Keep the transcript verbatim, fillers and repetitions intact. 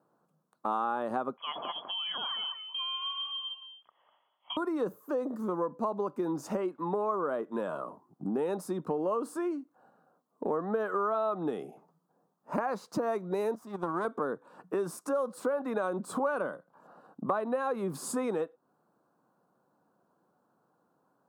I have a... Who do you think the Republicans hate more right now? Nancy Pelosi or Mitt Romney? Hashtag Nancy the Ripper is still trending on Twitter. By now you've seen it.